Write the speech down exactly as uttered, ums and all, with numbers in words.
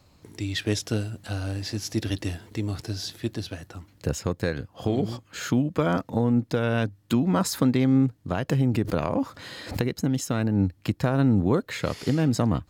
Die Schwester äh, ist jetzt die dritte, die macht das, führt das weiter. Das Hotel Hochschuber mhm. und äh, du machst von dem weiterhin Gebrauch. Da gibt es nämlich so einen Gitarrenworkshop, immer im Sommer.